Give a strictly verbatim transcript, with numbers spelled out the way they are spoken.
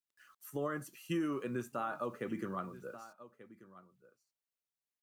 Florence Pugh in this thought, okay, we can run with this. Okay, we can run with this.